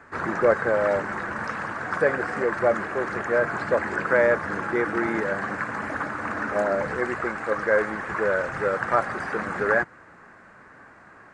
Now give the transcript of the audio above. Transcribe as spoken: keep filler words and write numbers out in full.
We've got uh, stainless steel drum filter here to stop the crabs and the debris and uh, everything from going into the, the pipe system of the ramp.